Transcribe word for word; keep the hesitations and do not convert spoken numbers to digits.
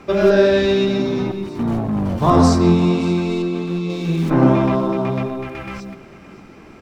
Mossy